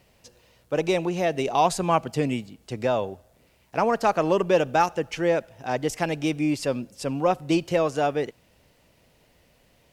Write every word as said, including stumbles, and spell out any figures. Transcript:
But again, we had the awesome opportunity to go. And I want to talk a little bit about the trip, uh, just kind of give you some, some rough details of it.